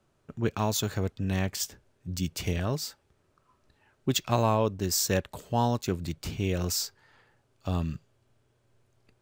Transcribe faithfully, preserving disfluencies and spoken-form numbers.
we also have it next details, which allow the set quality of details um,